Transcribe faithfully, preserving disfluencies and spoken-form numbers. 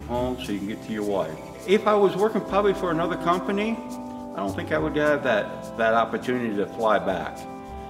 home so you can get to your wife. If I was working probably for another company, I don't think I would have that, that opportunity to fly back.